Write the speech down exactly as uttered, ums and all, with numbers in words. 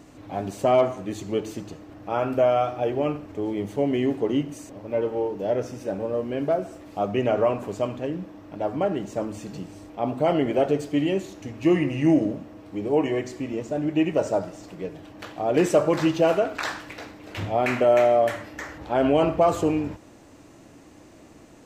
and serve this great city. And uh, I want to inform you, colleagues, honorable, the R S Cs and honorable members, I've been around for some time and I've managed some cities. I'm coming with that experience to join you with all your experience, and we deliver service together. Uh, let's support each other. And uh, I'm one person